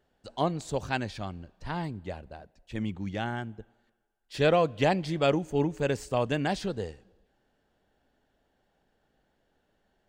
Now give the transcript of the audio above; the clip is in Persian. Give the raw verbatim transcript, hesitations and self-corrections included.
آن سخنشان تنگ گردد که میگویند چرا گنجی بر او فرو فرستاده نشده؟